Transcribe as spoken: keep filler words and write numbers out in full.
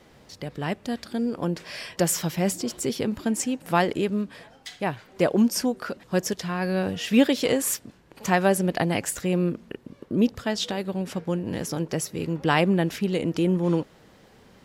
Der bleibt da drin und das verfestigt sich im Prinzip, weil eben ja, der Umzug heutzutage schwierig ist, teilweise mit einer extremen Mietpreissteigerung verbunden ist und deswegen bleiben dann viele in den Wohnungen.